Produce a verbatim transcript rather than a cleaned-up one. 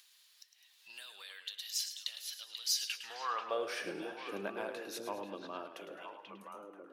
Nowhere did his death elicit more emotion than at his alma mater.